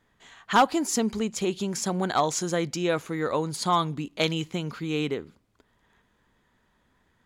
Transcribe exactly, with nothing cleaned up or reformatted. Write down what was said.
How can simply taking someone else's idea for your own song be anything creative?